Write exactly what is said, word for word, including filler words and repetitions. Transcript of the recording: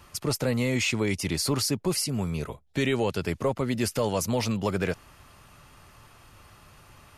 распространяющего эти ресурсы по всему миру. Перевод этой проповеди стал возможен благодаря